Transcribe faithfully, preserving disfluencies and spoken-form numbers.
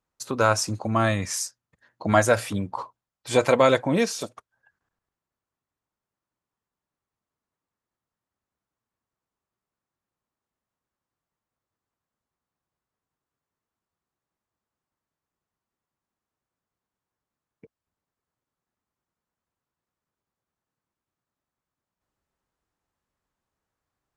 estudar assim com mais com mais afinco. Tu já trabalha com isso?